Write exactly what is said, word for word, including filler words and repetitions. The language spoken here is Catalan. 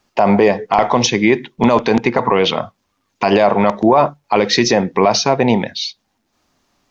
També ha aconseguit una autèntica proesa: tallar una cua a l'exigent plaça de Nimes.